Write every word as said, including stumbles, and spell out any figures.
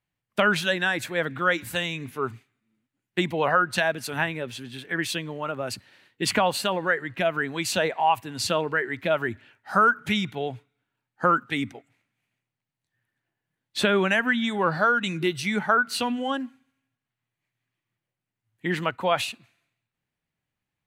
Thursday nights, we have a great thing for people with hurts, habits, and hang-ups, which is every single one of us. It's called Celebrate Recovery, and we say often to Celebrate Recovery, hurt people hurt people. So whenever you were hurting, did you hurt someone? Here's my question.